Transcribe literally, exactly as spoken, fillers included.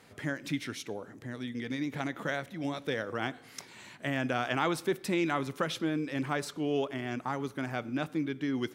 parent-teacher store. Apparently, you can get any kind of craft you want there, right? And, uh, and I was fifteen. I was a freshman in high school, and I was going to have nothing to do with